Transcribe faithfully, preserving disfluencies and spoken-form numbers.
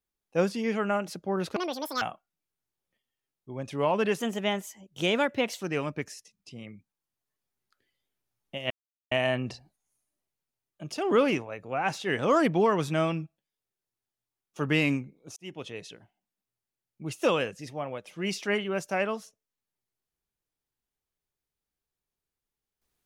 Those of you who are not supporters, members, you're missing out. We went through all the distance events, gave our picks for the Olympics t- team. And, and until really like last year, Hillary Bohr was known for being a steeplechaser. We still is. He's won, what, three straight U S titles?